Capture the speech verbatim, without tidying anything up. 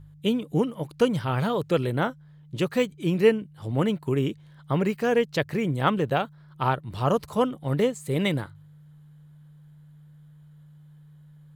ᱤᱧ ᱩᱱ ᱚᱠᱛᱚᱧ ᱦᱟᱦᱟᱲᱟ ᱩᱛᱟᱹᱨ ᱞᱮᱱᱟ ᱡᱚᱠᱷᱮᱡ ᱤᱧᱨᱮᱱ ᱦᱚᱢᱚᱱᱤᱧ ᱠᱩᱲᱤ ᱟᱢᱮᱨᱤᱠᱟ ᱨᱮ ᱪᱟᱹᱠᱨᱤᱭ ᱧᱟᱢ ᱞᱮᱫᱟ ᱟᱨ ᱵᱷᱟᱨᱚᱛ ᱠᱷᱚᱱ ᱚᱸᱰᱮᱭ ᱥᱮᱱ ᱮᱱᱟ ᱾